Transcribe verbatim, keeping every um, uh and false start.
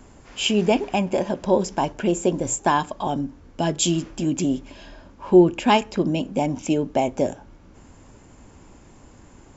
She then ended her post by praising the staff on buggy duty who tried to make them feel better